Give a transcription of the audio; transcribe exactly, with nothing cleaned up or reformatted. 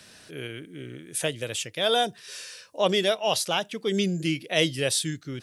ö, ö, fegyveresek ellen, amire azt látjuk, hogy mindig egyre szűkült